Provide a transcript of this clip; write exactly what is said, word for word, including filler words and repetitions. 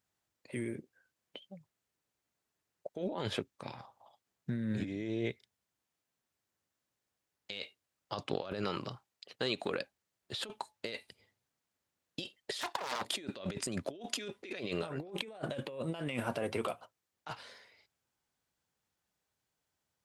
っていう。考案職か。うん。ええー。え、あとあれなんだ。何これ。職、え、い、社会の給とは別に号給って概念がある。号給は、えっと、何年働いてるか。あ、